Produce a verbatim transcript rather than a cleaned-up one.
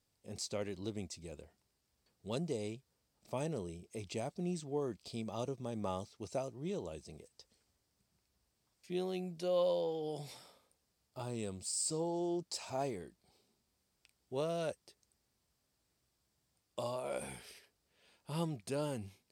and started living together. One day, finally, a Japanese word came out of my mouth without realizing it. Feeling dull. I am so tired. What? Uh, I'm done.